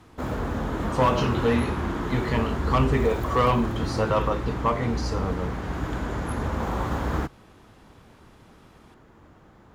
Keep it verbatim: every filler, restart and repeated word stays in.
Fortunately, you can configure Chrome to set up a debugging server.